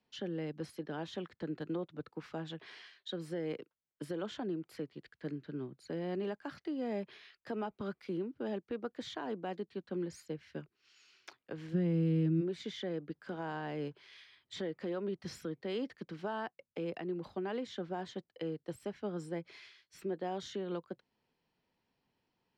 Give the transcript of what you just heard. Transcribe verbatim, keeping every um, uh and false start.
של בסדרה של קטנטנות בתקופה של, עכשיו זה, זה לא שאני המצאתי את קטנטנות, זה, אני לקחתי uh, כמה פרקים, ועל פי בקשה איבדתי אותם לספר. ומישהי שביקרה, uh, שכיום היא תסריטאית, כתבה, uh, אני מוכנה להישבע שאת uh, הספר הזה, סמדר שיר לא כתבה,